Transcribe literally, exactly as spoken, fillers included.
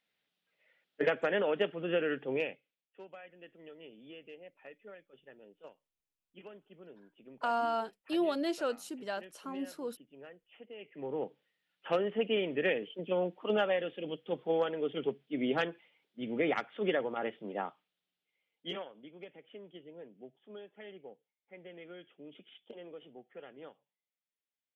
백악관은 어제 보도자료를 통해 조 바이든 대통령이 이에 대해 발표할 것이라면서 이번 기부는 지금까지 呃，因为我那时候去比较仓促， 기증한 최대 규모로 전 세계인들을 신종 코로나 바이러스로부터 보호하는 것을 돕기 위한 미국의 약속이라고 말했습니다. 이어 미국의 백신 기증은 목숨을 살리고 팬데믹을 종식시키는 것이 목표라며